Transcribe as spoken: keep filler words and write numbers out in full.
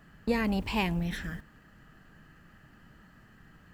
ยานี้แพงไหมคะ